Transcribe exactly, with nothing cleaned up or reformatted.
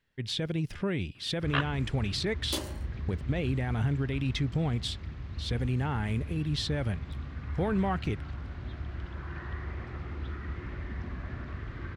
seventy-three, seventy-nine twenty-six, with May down one hundred eighty-two points, seventy-nine eighty-seven. Horn Market